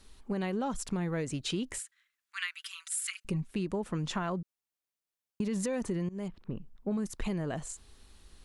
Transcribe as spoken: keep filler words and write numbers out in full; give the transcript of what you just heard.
when I lost my rosy cheeks, when I became sick and feeble from childbirth, he deserted and left me, almost penniless.